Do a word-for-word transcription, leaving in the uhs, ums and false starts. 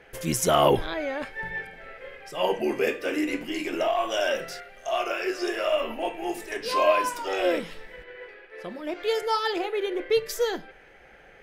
Wie Sau. Ah ja. Saumul, webt dann hier die Brie gelagert. Ah, da ist sie ja. Rob ruft den Scheißdreck. Saumul, habt ihr es noch alle her mit in die Bichse?